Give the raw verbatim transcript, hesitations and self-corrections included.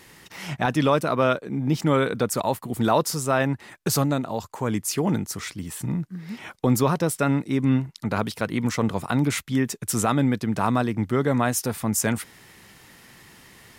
Er hat die Leute aber nicht nur dazu aufgerufen, laut zu sein, sondern auch Koalitionen zu schließen. Mhm. Und so hat das dann eben, und da habe ich gerade eben schon drauf angespielt, zusammen mit dem damaligen Bürgermeister von San Francisco